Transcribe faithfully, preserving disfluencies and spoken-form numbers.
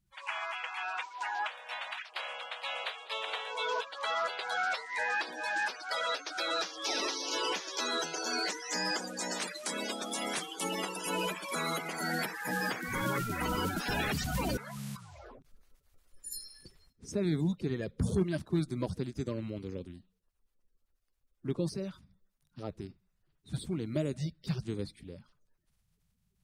Savez-vous quelle est la première cause de mortalité dans le monde aujourd'hui? Le cancer? Raté. Ce sont les maladies cardiovasculaires.